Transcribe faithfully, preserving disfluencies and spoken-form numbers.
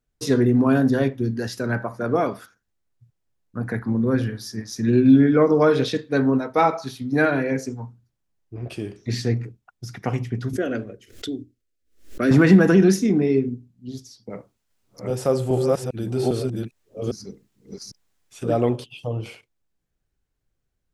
Si j'avais les moyens directs de- d'acheter un appart là-bas, pff, un claquement de doigts, je- c'est c'est l'endroit où j'achète dans mon appart, je suis bien et c'est bon. Ok. Et je sais que- parce que Paris, tu peux tout faire là-bas, tu peux tout. Enfin, j'imagine Madrid aussi, mais juste, c'est pas. Ouais, ça se vaut, ça, ça, les deux se valent. C'est ça. C'est la langue qui change.